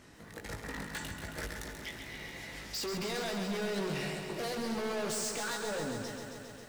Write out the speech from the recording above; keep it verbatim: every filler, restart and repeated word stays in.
So again, I'm here in Edinburgh, Scotland.